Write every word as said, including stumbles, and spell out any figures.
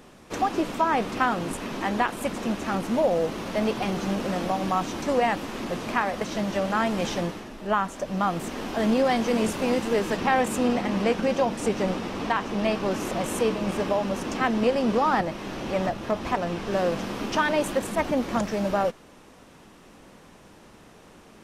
twenty-five tons, and that's sixteen tons more than the engine in the Long March two F that carried the Shenzhou nine mission last month. The new engine is filled with kerosene and liquid oxygen that enables a savings of almost ten million yuan in the propellant load. China is the second country in the world